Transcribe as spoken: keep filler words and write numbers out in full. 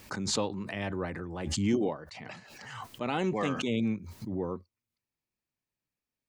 consultant ad writer like you are, Tim. But I'm were. thinking, were,